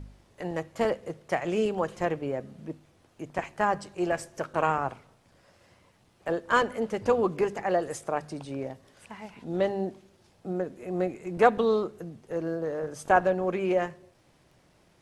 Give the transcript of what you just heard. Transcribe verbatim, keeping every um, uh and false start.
أن التعليم والتربية تحتاج إلى استقرار. الآن أنت توك قلت على الاستراتيجية. صحيح. من قبل الأستاذة نورية